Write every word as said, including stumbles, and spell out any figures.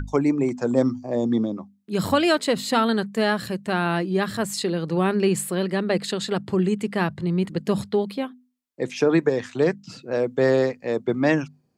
יכולים להתעלם ממנו. יכול להיות שאפשר לנתח את היחס של ארדואן לישראל גם בהקשר של הפוליטיקה הפנימית בתוך טורקיה? אפשרי בהחלט. במרץ